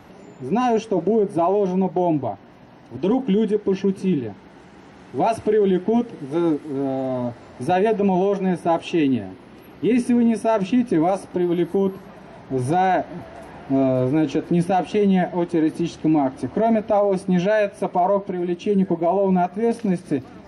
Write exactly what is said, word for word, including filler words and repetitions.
Знаю, что будет заложена бомба. Вдруг люди пошутили. Вас привлекут за э, заведомо ложные сообщения. Если вы не сообщите, вас привлекут за э, значит, несообщение о террористическом акте. Кроме того, снижается порог привлечения к уголовной ответственности